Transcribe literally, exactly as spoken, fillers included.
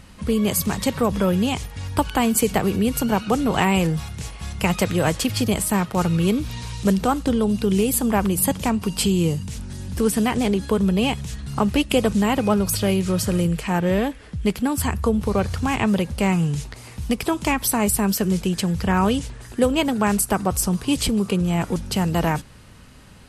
ពីអ្នកស្ម័គ្រចិត្តរាប់រយនាក់តុបតែងសេតវិមានសម្រាប់បុណ្យណូអែលការចាប់យកអាជីពជាអ្នកសារព័ត៌មានមិនទាន់ទូលំទូលាយសម្រាប់និស្សិតកម្ពុជាទស្សនៈអ្នកនិពន្ធម្នាក់អំពីកេរដំណែលរបស់លោកស្រី Rosalind Carter នៅក្នុងសហគមន៍ពលរដ្ឋខ្មែរអាមេរិកកាំងនៅក្នុងការផ្សាយសាមសិបនាទីចុងក្រោយលោកអ្នកនឹងបានស្ដាប់បទសម្ភាសន៍ជាមួយកញ្ញាអ៊ុតច័ន្ទដារ៉ាប់